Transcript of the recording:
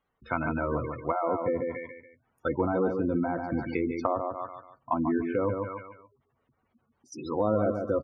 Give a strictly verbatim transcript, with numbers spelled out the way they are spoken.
kind of know, like, wow, okay. Like when I listen to Max McCabe talk on your show, there's a lot of that stuff